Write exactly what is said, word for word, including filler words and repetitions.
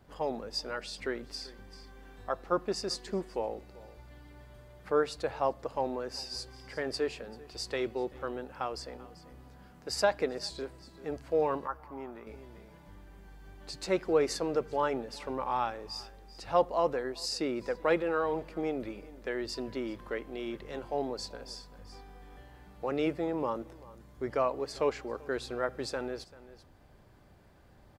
homeless in our streets. Our purpose is twofold. First, to help the homeless transition to stable, permanent housing. The second is to inform our community, to take away some of the blindness from our eyes, to help others see that right in our own community there is indeed great need in homelessness. One evening a month, we go out with social workers and representatives